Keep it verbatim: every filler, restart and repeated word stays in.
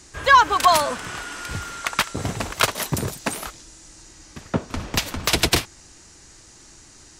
Unstoppable!